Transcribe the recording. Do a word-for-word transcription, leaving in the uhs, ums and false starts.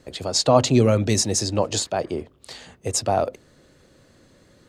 Starting your own business is not just about you. It's about